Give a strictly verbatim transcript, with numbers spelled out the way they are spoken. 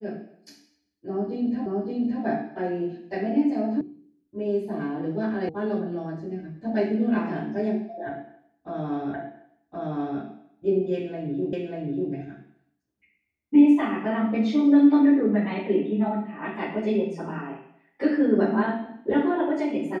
แบบ แล้วยิ่งถ้า แล้วยิ่งถ้าแบบไป แต่ไม่แน่ใจว่า ถ้า เมษา หรือว่าอะไร บ้านเรามันร้อนใช่ไหมคะ ถ้าไปที่นู่นค่อากาศะ มันก็ยัง จะแบบ เอ่อ เอ่อ เย็น ๆ อะไรอย่างงี้อยู่ เย็น อะไรอย่างงี้อยู่ไหมคะ? เมษากำลังเป็นช่วงเริ่มต้นฤดูใบไม้ผลิที่โน่นค่ะ อากาศก็จะเย็นสบาย ก็คืออแืบบว่า ม แล้วก็เราก็จะเห็นสั